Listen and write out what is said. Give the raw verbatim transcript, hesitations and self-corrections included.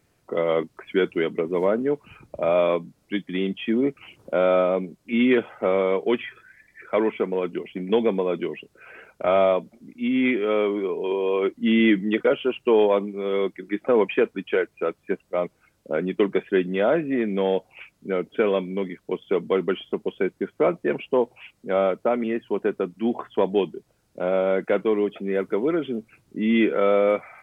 к, к свету и образованию, предприимчивы и очень хорошая молодежь, и много молодежи. И, и мне кажется, что Кыргызстан вообще отличается от всех стран не только Средней Азии, но в целом многих большинства постсоветских стран тем, что там есть вот этот дух свободы, который очень ярко выражен. И